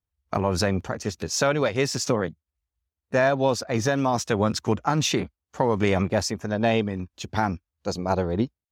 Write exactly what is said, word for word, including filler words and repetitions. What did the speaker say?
a lot of Zen practitioners. So anyway, here's the story. There was a Zen master once called Anshin, probably I'm guessing from the name in Japan, doesn't matter really.